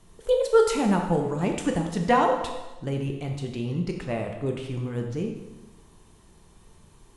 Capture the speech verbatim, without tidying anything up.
"Things will turn up all right, without a doubt," Lady Enterdean declared good-humouredly.